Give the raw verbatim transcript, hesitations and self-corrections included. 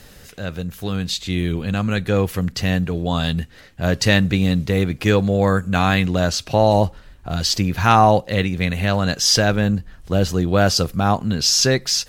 have influenced you, and I'm going to go from ten to one. Uh, ten being David Gilmour, nine Les Paul, uh, Steve Howe, Eddie Van Halen at seven, Leslie West of Mountain is six,